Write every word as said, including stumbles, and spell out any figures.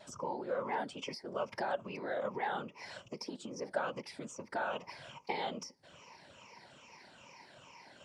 school. We were around teachers who loved God. We were around the teachings of God, the truths of God. And